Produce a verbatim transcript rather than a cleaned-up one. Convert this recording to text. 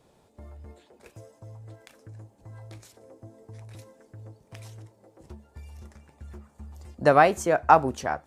Давайте обучаться.